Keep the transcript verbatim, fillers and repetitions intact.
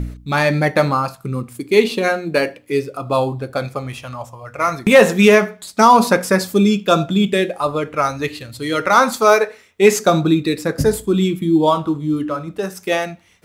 my MetaMask notification that is about the confirmation of our transaction. Yes, we have now successfully completed our transaction. So your transfer is completed successfully. If you want to view it on Etherscan,